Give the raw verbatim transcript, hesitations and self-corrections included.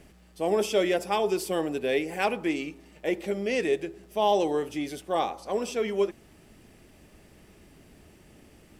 So I want to show you, I titled this sermon today, How to Be a Committed Follower of Jesus Christ. I want to show you what